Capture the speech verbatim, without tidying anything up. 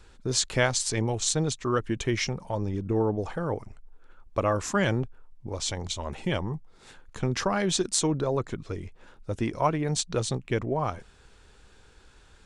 This casts a most sinister reputation on the adorable heroine, but our friend, blessings on him, contrives it so delicately that the audience doesn't get why.